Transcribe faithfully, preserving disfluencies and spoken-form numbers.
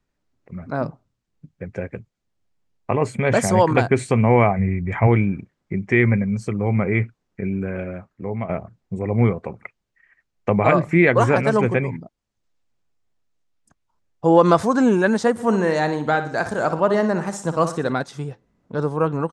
تمام. اه. فهمتها كده. خلاص ماشي، بس يعني هو كده ما القصة إن هو يعني بيحاول ينتقم من الناس اللي هم إيه، ال- اللي هم ظلموه يعتبر. طب هل اه في وراح أجزاء قتلهم نازلة كلهم تاني؟ بقى. هو المفروض ان اللي انا شايفه ان يعني بعد اخر الاخبار، يعني انا حاسس ان خلاص كده ما عادش فيها جاد اوف راجناروك.